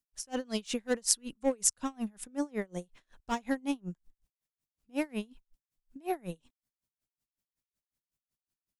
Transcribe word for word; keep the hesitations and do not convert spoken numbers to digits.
Suddenly she heard a sweet voice calling her familiarly by her name. "Mary, Mary!"